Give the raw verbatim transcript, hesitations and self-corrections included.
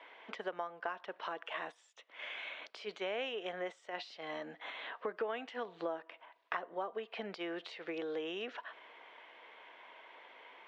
to the Mongata podcast. Today in this session, we're going to look at what we can do to relieve